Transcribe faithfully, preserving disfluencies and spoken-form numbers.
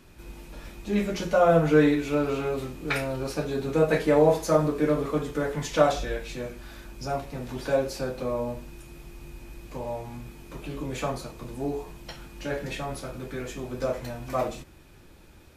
Czyli wyczytałem, że, że, że w zasadzie dodatek jałowca on dopiero wychodzi po jakimś czasie. Jak się zamknie w butelce, to po, po kilku miesiącach, po dwóch, trzech miesiącach dopiero się uwydatnia bardziej.